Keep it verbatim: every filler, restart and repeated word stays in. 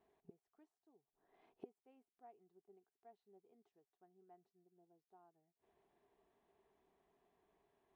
"Miss Cristel." His face brightened with an expression of interest when he mentioned the miller's daughter.